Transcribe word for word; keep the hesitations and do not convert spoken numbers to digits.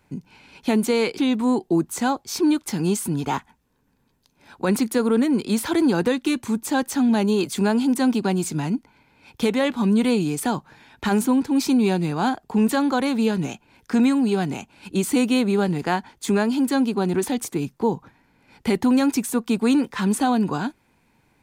현재 실부 오처 십육 청이 있습니다. 원칙적으로는 이 서른여덟 개 부처청만이 중앙행정기관이지만 개별 법률에 의해서 방송통신위원회와 공정거래위원회, 금융위원회, 이 세 개 위원회가 중앙행정기관으로 설치돼 있고 대통령 직속기구인 감사원과